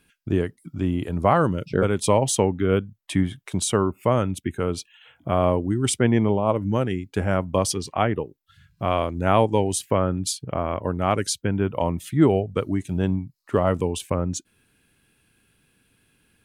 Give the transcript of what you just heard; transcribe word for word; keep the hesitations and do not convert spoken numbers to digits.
the the environment, sure. but it's also good to conserve funds because uh, we were spending a lot of money to have buses idle. Uh, now those funds uh, are not expended on fuel, but we can then drive those funds